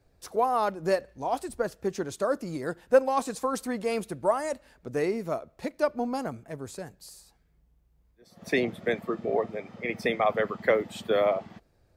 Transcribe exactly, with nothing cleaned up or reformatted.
Squad that lost its best pitcher to start the year, then lost its first three games to Bryant, but they've uh, picked up momentum ever since. This team's been through more than any team I've ever coached. Uh,